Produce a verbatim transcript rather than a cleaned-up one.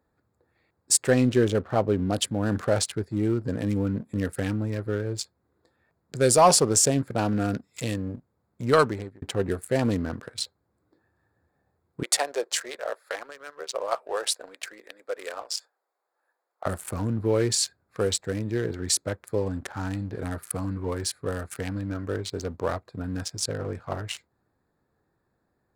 Strangers are probably much more impressed with you than anyone in your family ever is. But there's also the same phenomenon in your behavior toward your family members. We tend to treat our family members a lot worse than we treat anybody else. Our phone voice for a stranger is respectful and kind, and our phone voice for our family members is abrupt and unnecessarily harsh.